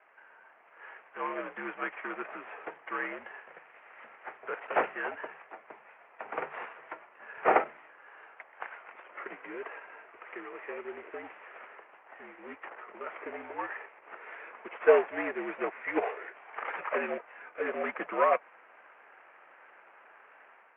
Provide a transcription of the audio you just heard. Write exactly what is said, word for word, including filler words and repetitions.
Now what I'm going to do is make sure this is drained best I can. It's pretty good. I don't really have anything, any leak left anymore, which tells me there was no fuel. I didn't, I didn't leak a drop.